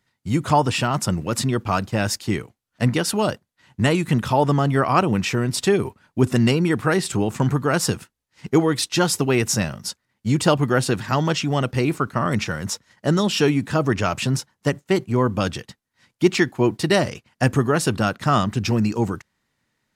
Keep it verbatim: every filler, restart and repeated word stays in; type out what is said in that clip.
You call the shots on what's in your podcast queue. And guess what? Now you can call them on your auto insurance too with the Name Your Price tool from Progressive. It works just the way it sounds. You tell Progressive how much you want to pay for car insurance, and they'll show you coverage options that fit your budget. Get your quote today at progressive dot com to join the over